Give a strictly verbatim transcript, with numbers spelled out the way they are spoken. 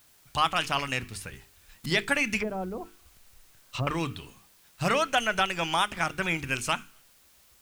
పాఠాలు చాలా నేర్పిస్తాయి. ఎక్కడికి దిగారు వాళ్ళు? హరోదు. హరోద్ అన్న దానికి మాటకు అర్థం ఏంటి తెలుసా?